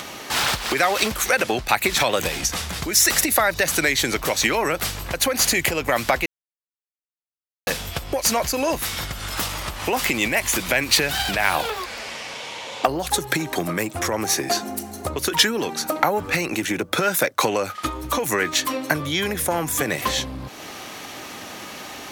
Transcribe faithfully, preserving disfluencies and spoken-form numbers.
with our incredible package holidays. With sixty-five destinations across Europe, a twenty-two kilogram baggage. What's not to love? Lock in your next adventure now. A lot of people make promises, but at Dulux, our paint gives you the perfect colour, coverage and uniform finish.